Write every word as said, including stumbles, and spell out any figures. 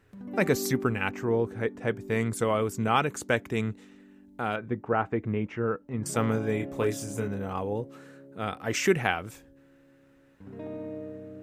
like a supernatural type of thing. So I was not expecting uh, the graphic nature in some of the places in the novel. Uh, I should have.